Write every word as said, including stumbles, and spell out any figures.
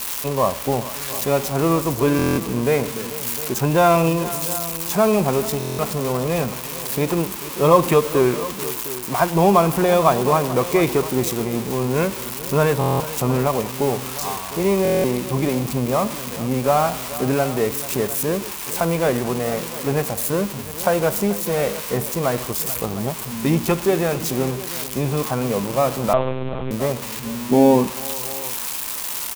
것 같고, 제가 자료를 또 보여드릴 텐데 그 전장 차량용 반도체 같은 경우에는 되게 좀 여러 기업들, 너무 많은 플레이어가 아니고 한 몇 개의 기업들이 지금 이 부분을 분할해서 점유를 하고 있고, 일 위는 독일의 인피니언, 이 위가 네덜란드의 엑스피에스, 삼 위가 일본의 르네사스, 사 위가 스위스의 에스티마이크로시스거든요. 이 기업들에 대한 지금 인수 가능 여부가 좀 나오는데, 뭐